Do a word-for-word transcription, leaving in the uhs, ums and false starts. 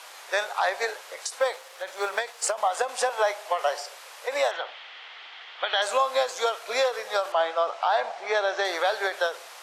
then I will expect that you will make some assumption like what I said, any assumption. But as long as you are clear in your mind, or I am clear as an evaluator,